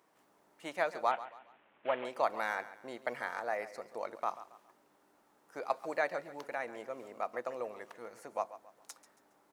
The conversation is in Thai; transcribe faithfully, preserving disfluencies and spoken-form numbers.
พี่แค่รู้สึกว่าวันนี้ก่อนมามีปัญหาอะไรส่วนตัวหรือเปล่าคือเอาพูดได้เท่าที่พูดก็ได้มีก็มีแบบไม่ต้องลงลึกรู้สึกแบบ